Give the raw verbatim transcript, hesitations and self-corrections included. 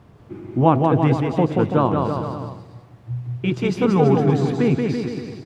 What this portal does, it is the Lord who speaks.